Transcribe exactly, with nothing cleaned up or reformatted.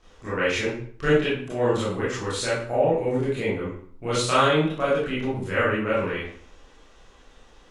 Gratian, printed forms of which were set all over the kingdom, was signed by the people very readily.